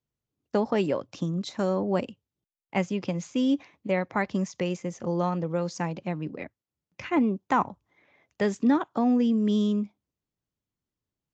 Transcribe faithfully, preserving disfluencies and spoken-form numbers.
都会有停车位。As you can see, there are parking spaces along the roadside everywhere. 看到 does not only mean